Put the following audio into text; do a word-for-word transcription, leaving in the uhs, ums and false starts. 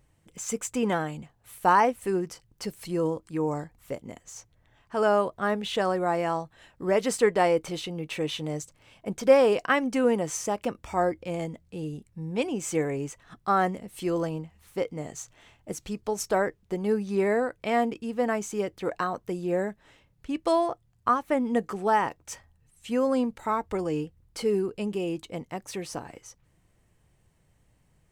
sixty-nine, Five Foods to Fuel Your Fitness. Hello, I'm Shelly Rael, registered dietitian nutritionist, and today I'm doing a second part in a mini-series on fueling fitness. As people start the new year, and even I see it throughout the year, people often neglect fueling properly to engage in exercise.